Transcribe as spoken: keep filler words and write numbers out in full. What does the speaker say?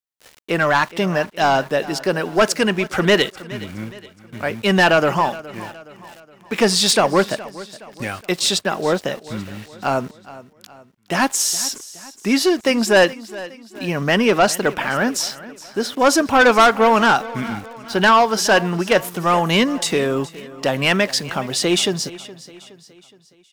interacting that uh, that is going to, what's going to be permitted, mm-hmm. right, in that other home. Yeah. Because it's just not worth it. Yeah. It's just not worth it. Mm-hmm. Um, that's, these are things that, you know, many of us that are parents, this wasn't part of our growing up. Mm-mm. So now all of a sudden we get thrown into dynamics and conversations